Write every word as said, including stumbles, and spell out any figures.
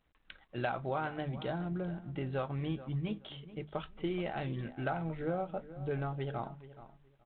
La voie navigable, désormais unique, est portée à une largeur de d'environ.